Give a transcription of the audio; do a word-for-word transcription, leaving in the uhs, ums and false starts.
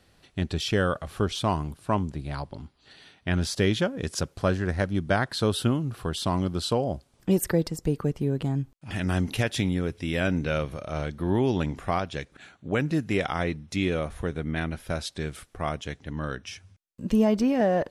and to share a first song from the album. Anastasia, it's a pleasure to have you back so soon for Song of the Soul. It's great to speak with you again. And I'm catching you at the end of a grueling project. When did the idea for the Manifestive project emerge? The idea